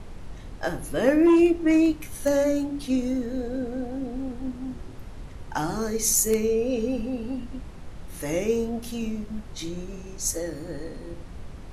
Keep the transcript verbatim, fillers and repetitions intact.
A very big thank you. I say thank you, Jesus.